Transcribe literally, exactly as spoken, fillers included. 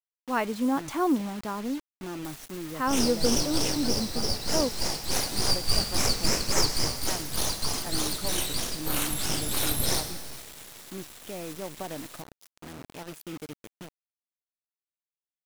Why did you not tell me, my daughter? How you have been ill-treated and provoked. Mycket jobbade med konsten. Jag visste inte riktigt.